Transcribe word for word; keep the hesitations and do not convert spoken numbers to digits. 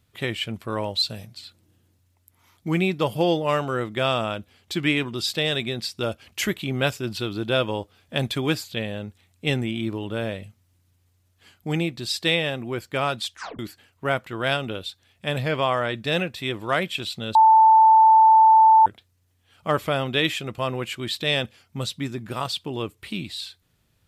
Occasion for all saints. We need the whole armor of God to be able to stand against the tricky methods of the devil and to withstand in the evil day. We need to stand with God's truth wrapped around us and have our identity of righteousness. Our foundation upon which we stand must be the gospel of peace,